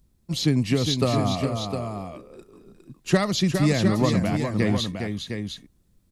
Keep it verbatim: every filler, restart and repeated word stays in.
Thompson just, uh, just uh, Travis Etienne, the running back,